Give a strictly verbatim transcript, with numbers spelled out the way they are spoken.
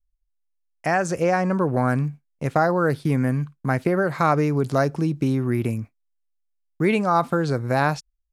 As A I number one, if I were a human, my favorite hobby would likely be reading. Reading offers a vast